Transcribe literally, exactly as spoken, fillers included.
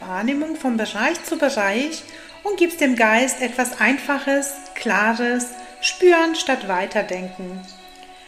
Wahrnehmung von Bereich zu Bereich und gibst dem Geist etwas Einfaches, Klares, Spüren statt Weiterdenken.